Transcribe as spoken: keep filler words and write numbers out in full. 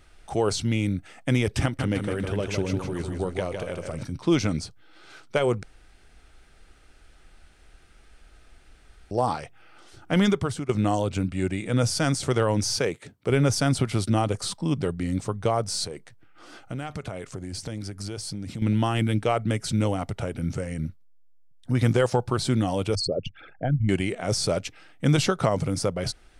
course, mean any attempt to make our intellectual inquiries work out to edifying conclusions. That would lie. I mean the pursuit of knowledge and beauty in a sense for their own sake, but in a sense which does not exclude their being for God's sake. An appetite for these things exists in the human mind, and God makes no appetite in vain. We can therefore pursue knowledge as such, and beauty as such, in the sure confidence that by